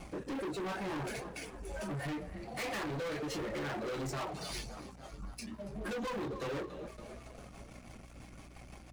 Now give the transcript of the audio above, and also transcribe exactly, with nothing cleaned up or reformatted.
tiếp tục trước mắt khách hàng. Okay. Cách làm của tôi, tôi chia sẻ cách làm của tôi như sau. Cứ mỗi buổi tối